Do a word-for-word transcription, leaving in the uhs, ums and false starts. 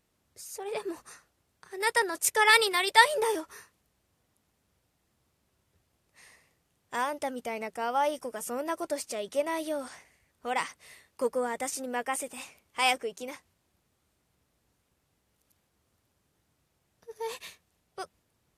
それでもあなたの力になりたいんだよ。あんたみたいな可愛い子がそんなことしちゃいけないよ。ほら、ここは私に任せて、早く行きな。え、わ、